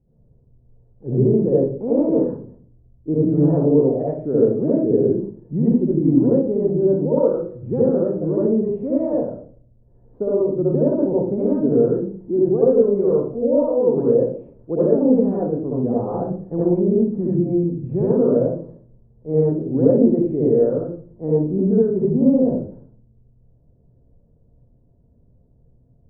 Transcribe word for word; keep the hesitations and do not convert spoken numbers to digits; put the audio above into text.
And then he says, and if you have a little extra riches, you should be rich in good works, generous, and ready to share. So the biblical standard is whether we are poor or rich, whatever we have is from God, and we need to be generous and ready to share and eager to give.